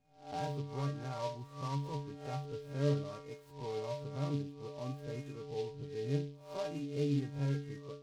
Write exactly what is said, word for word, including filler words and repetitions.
As of right now, we'll start off with Jasper Serenite exploring our surroundings. We're on stage at the Apollo Pavilion, slightly alien territory, but